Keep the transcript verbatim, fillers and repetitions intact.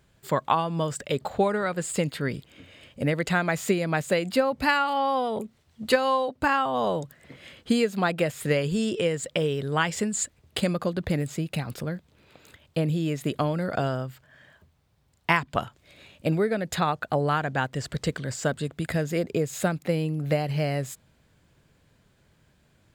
for almost a quarter of a century. And every time I see him, I say, Joe Powell, Joe Powell. He is my guest today. He is a licensed chemical dependency counselor, and he is the owner of A P A. And we're going to talk a lot about this particular subject because it is something that has